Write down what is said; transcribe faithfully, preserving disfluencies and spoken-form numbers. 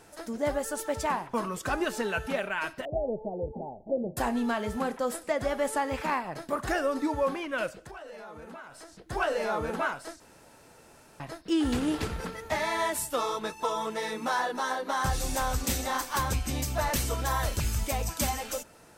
Tú debes sospechar. Por los cambios en la tierra te debes alertar. De los animales muertos te debes alejar. Porque donde hubo minas puede haber más. Puede haber más. Y... esto me pone mal, mal, mal. Una mina antipersonal que quiere...